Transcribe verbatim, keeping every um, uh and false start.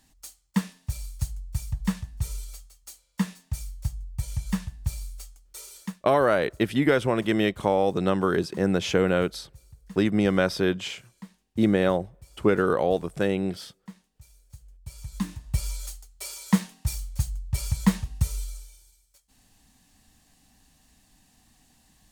All right. If you guys want to give me a call, the number is in the show notes. Leave me a message, email, Twitter, all the things.